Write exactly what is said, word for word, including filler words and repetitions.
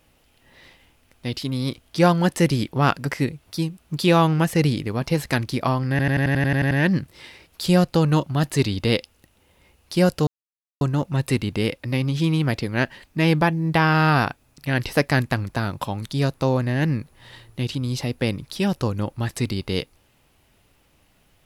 ในที่นี้กิองมัตสึริวะก็คือกิองมัตสึริหรือว่าเทศกาลกิองนั้นเกียวโตโนะมัตสึริเดะเกียวโตโนะมัตสึริเดะในที่นี้หมายถึงนะในบรรดางานเทศกาลต่างๆของเกียวโตนั้นในที่นี้ใช้เป็นเกียวโตโนะมัตสึริเดะ